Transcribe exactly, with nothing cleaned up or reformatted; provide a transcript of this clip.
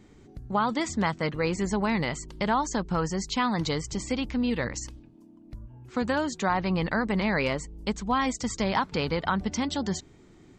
While this method raises awareness, it also poses challenges to city commuters. For those driving in urban areas, it's wise to stay updated on potential dis-